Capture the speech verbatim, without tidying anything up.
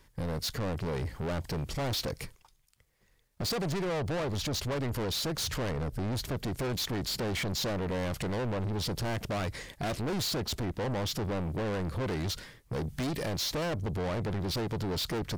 and it's currently wrapped in plastic. A seventeen-year-old boy was just waiting for a six train at the East fifty-third Street station Saturday afternoon when he was attacked by at least six people, most of them wearing hoodies. They beat and stabbed the boy, but he was able to escape to